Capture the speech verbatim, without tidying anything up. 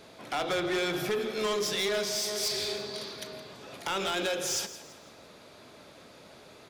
Aber wir finden uns erst an einer